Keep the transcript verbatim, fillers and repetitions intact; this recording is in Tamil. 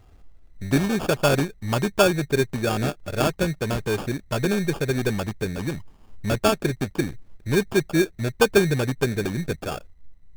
தில்லி சஃபாரி மதிப்பாய்வு திருப்தியான ராட்டன் டொமாட்டோஸில் பதினைந்து சதவீத மதிப்பெண்ணையும் மெட்டாகிரிட்டிக்கில் நூற்றுக்கு முப்பத்தைந்து மதிப்பெண்களையும் பெற்றார்.